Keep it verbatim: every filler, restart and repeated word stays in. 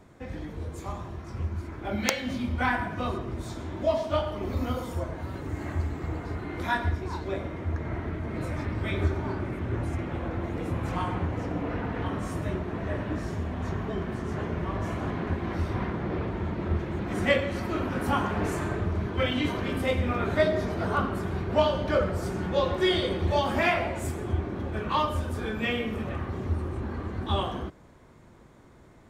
A mangy bag of bones, washed up from who knows where, padded his way into the great world. His tired, unstable legs towards his own master. His head was full of the times when he used to be taken on adventures to hunt wild goats, or deer, or hares, in answer to the name Ah.